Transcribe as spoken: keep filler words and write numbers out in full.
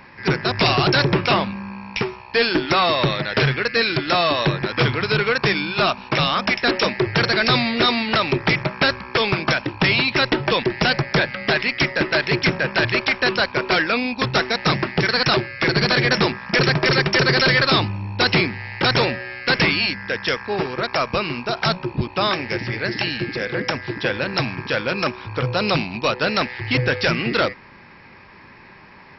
कृतपादत्तम तिल्ला न तिरगड़ तिल्ला न तिरगड़ तिरगड़ तिल्ला ना किट्टत्तुम कृतगणम नम नम किट्टत्तुम तैकत्तुम तक्क तरिकिट्ट तरिकिट्ट तरिकिट्ट तक तळंगु तकतम कृतगतम कृतगतरगिडतुम कृतक कृतक कृतगतरगिडतम ततिम ततुम ततै तचकोर कबंध अद्भुतांग शिरसी चरटम चलनम चलनम कृतनम वदनम हित चंद्र